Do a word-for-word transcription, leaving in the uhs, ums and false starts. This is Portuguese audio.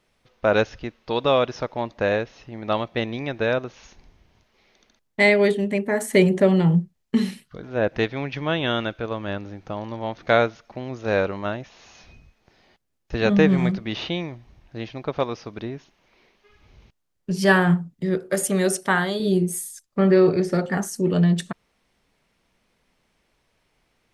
Parece que toda hora isso acontece e me dá uma peninha delas. É, hoje não tem passeio, então não. Pois é, teve um de manhã, né, pelo menos, então não vão ficar com zero, mas. Você já teve muito Uhum. bichinho? A gente nunca falou sobre isso. Já, eu- assim, meus pais, quando eu, eu sou a caçula, né, de